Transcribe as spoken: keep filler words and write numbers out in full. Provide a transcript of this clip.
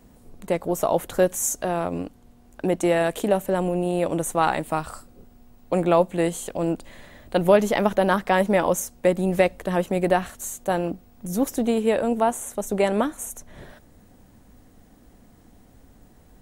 der große Auftritt ähm, mit der Kieler Philharmonie und das war einfach unglaublich. Und dann wollte ich einfach danach gar nicht mehr aus Berlin weg. Da habe ich mir gedacht, dann suchst du dir hier irgendwas, was du gerne machst.